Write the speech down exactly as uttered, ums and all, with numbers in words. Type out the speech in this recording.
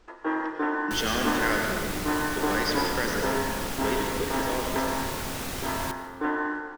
John Calhoun, the Vice President, made it with his office.